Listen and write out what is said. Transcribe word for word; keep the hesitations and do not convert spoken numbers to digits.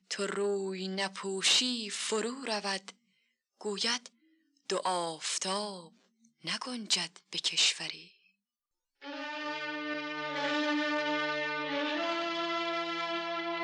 تو روی نپوشی فرو رود، گوید دو آفتاب نگنجد به کشوری.